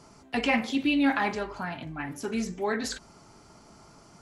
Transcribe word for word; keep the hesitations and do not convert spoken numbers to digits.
Again, keeping your ideal client in mind. So these board descriptions